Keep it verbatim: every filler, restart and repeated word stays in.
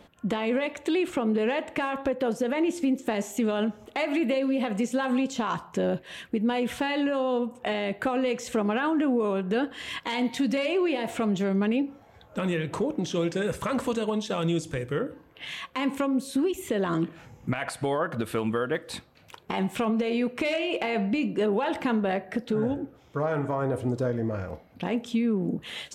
directly from the red carpet of the Venice Film Festival. Every day we have this lovely chat uh, with my fellow uh, colleagues from around the world. And today we are from Germany. Daniel Kotenschulte, Frankfurter Rundschau newspaper. And from Switzerland. Max Borg, The Film Verdict. And from the U K, a big uh, welcome back to... Uh, Brian Viner from the Daily Mail. Thank you.